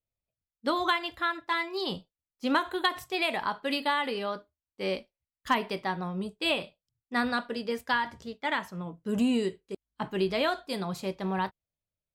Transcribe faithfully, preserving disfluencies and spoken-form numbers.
動画に簡単に字幕がつけれるアプリがあるよって書いてたのを見て、何のアプリですかって聞いたら、そのブリューってアプリだよっていうのを教えてもらって、